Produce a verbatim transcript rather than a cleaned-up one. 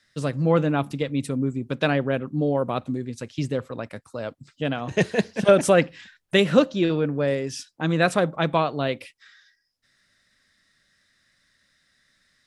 was like more than enough to get me to a movie. But then I read more about the movie. It's like, he's there for like a clip, you know? So it's like, they hook you in ways. I mean, that's why I bought like,